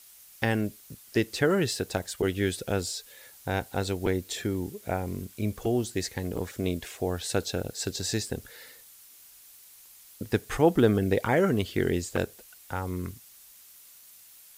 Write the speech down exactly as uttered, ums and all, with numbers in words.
and the terrorist attacks were used as uh, as a way to um, impose this kind of need for such a such a system. The problem and the irony here is that um,